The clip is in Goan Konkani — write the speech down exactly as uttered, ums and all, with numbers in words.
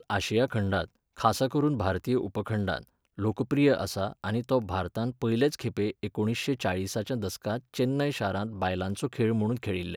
आशिया खंडांत, खासा करून भारतीय उपखंडांत, लोकप्रिय आसा आनी तो भारतांत पयलेच खेपे एकुणीसशें चाळिसाच्या दसकांत चेन्नय शारांत बायलांचो खेळ म्हुणून खेळिल्ले.